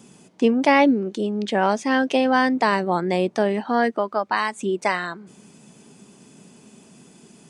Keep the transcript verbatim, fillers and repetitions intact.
點解唔見左筲箕灣大王里對開嗰個巴士站